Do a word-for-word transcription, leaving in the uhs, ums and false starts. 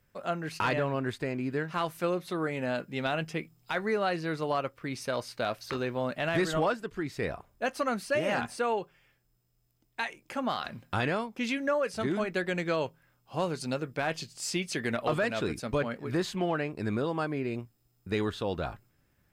understand. I don't understand either. How Phillips Arena, the amount of tickets. I realize there's a lot of pre-sale stuff, so they've only. And I this was the pre-sale. That's what I'm saying. Yeah. So, I, come on. I know. Because you know at some Dude. point they're going to go, oh, there's another batch of seats are going to open Eventually, up at some but point. Which, this morning, in the middle of my meeting, they were sold out.